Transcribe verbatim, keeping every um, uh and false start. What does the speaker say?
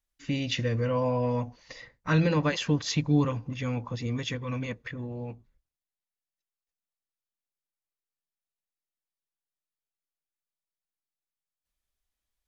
difficile, però almeno vai sul sicuro, diciamo così. Invece economia è più...